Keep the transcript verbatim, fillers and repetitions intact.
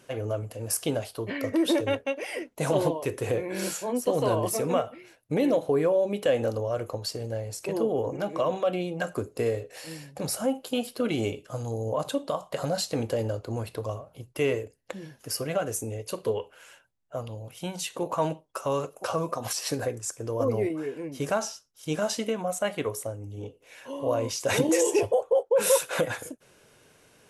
ないよなみたいな、好きな人だとしてもって思ってそう、て、うん、ほんとそうなんですよ。まそあ、う。目の保うん、養みたいなのはあるかもしれないですけそう、ど、うなんかあんまん、りなくて、うん、でも最近一人、あの、あ、ちょっと会って話してみたいなと思う人がいて、うん。で、それがですね、ちょっと、あの、品種を買う、買う、買うかもしれないんですけど、あおいえの、いえ、うん。東、東出正宏さんにお会いしたいんですよ。おお